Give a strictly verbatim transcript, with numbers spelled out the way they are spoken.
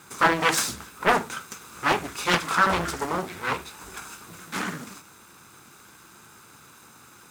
from this group, right? You can't come into the movie, right?